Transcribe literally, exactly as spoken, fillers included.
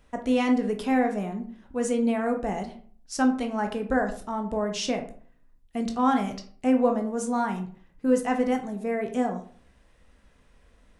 At the end of the caravan was a narrow bed, something like a berth on board ship, and on it a woman was lying, who was evidently very ill.